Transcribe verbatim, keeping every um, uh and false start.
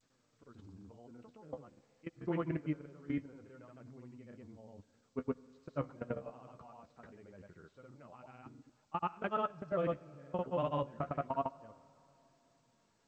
person involved in a storyline. It's going to be the reason that they're not going to get involved with, with some kind of a cost-cutting measure. So no, I, I, I'm not necessarily like, oh, well, I'll cut costs.